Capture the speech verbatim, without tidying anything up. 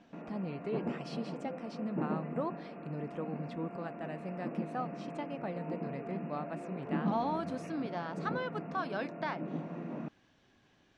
못한 일들 다시 시작하시는 마음으로 이 노래 들어보면 좋을 것 같다는 생각해서 시작에 관련된 노래들 모아봤습니다. 어, 좋습니다. 삼월부터 열 달